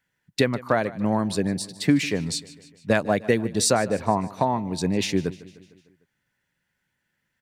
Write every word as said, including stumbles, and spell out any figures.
democratic norms and institutions that, like, they would decide that Hong Kong was an issue that